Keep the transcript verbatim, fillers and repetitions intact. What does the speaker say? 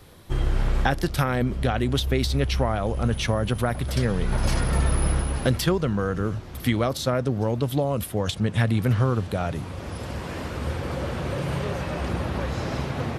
At the time, Gotti was facing a trial on a charge of racketeering. Until the murder, few outside the world of law enforcement had even heard of Gotti.